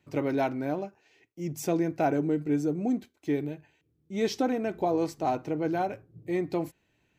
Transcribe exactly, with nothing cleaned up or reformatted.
trabalhar nela e de salientar, é uma empresa muito pequena e a história na qual ele está a trabalhar é então